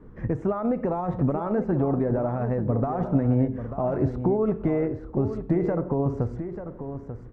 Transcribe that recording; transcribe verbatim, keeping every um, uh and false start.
Islamic राष्ट्र बनाने से जोड़ दिया जा रहा है, बर्दाश्त नहीं। और स्कूल के उस टीचर को